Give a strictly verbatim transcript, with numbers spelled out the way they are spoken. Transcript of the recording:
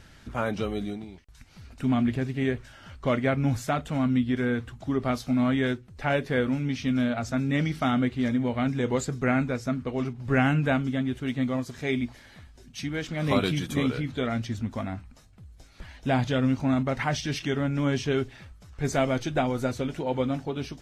پنجاه میلیونی تو مملکتی که کارگر نهصد تومن میگیره تو کوره پسخونه‌های ته تهران میشینه، اصلا نمیفهمه که یعنی واقعا لباس برند، اصلا به قول برند هم میگن یه طوری که انگار مثلا خیلی چی بهش میگن نیتیو نیتیو دارن چیز میکنن، لهجه رو میخونن، بعد هشتش گرو نوشه، پسر بچه دوازده ساله تو آبادان خودشو